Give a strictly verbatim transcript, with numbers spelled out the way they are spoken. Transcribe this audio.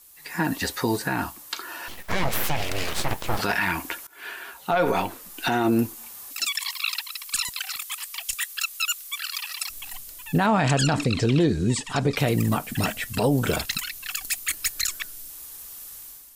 You can, it just pulls out. Pulls that out. Oh well. Um, now I had nothing to lose, I became much, much bolder.